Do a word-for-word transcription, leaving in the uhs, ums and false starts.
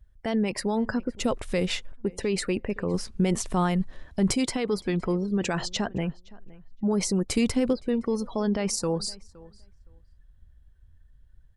Then mix one cup of chopped fish with three sweet pickles, minced fine, and two tablespoonfuls of Madras chutney. Moisten with two tablespoonfuls of hollandaise sauce.